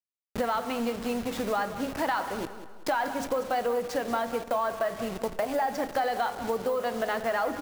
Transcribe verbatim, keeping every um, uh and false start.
जवाब में Indian team की शुरुआत भी खराब रही। चार के स्कोर पर रोहित शर्मा के तौर पर टीम को पहला झटका लगा, वो दो रन बनाकर आउट